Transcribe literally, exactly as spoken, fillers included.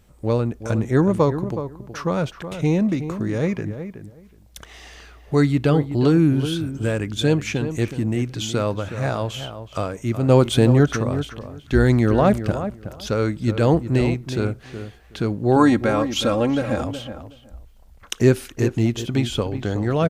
Well, an, well, an irrevocable, irrevocable trust, trust can be created, created where you don't, where you lose, don't lose that exemption, that exemption if you need if to you sell need the house, house uh, even uh, though it's, in, though your it's in your trust during your, during lifetime. your lifetime. So you so don't you need, don't need to, to worry about selling the house if it needs to be sold during your lifetime.